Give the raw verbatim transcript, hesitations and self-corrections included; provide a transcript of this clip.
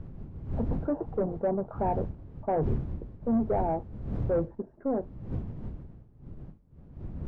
As a Christian Democratic Party, Senegal was historic.